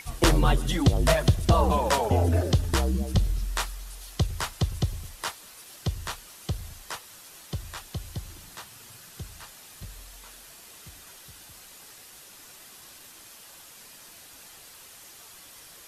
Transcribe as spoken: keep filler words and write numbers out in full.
in my U F O.